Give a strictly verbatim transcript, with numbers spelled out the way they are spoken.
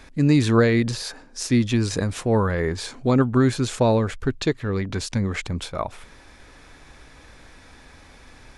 In these raids, sieges, and forays, one of Bruce's followers particularly distinguished himself.